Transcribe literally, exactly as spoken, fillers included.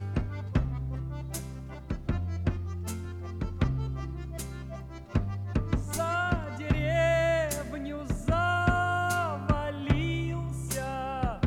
За деревню